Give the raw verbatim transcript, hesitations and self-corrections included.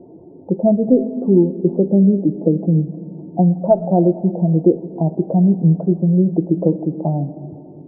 The candidate pool is certainly deflating, and top quality candidates are becoming increasingly difficult to find.